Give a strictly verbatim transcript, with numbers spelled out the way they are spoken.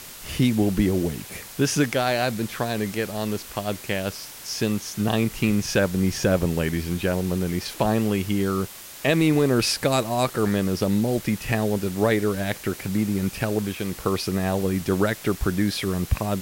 he will be awake. This is a guy I've been trying to get on this podcast since nineteen seventy-seven, ladies and gentlemen, and he's finally here. Emmy winner Scott Aukerman is a multi-talented writer, actor, comedian, television personality, director, producer, and podcast